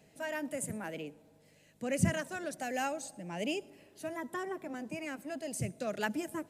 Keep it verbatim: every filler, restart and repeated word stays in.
Antes en Madrid. Por esa razón, los tablaos de Madrid son la tabla que mantiene a flote el sector, la pieza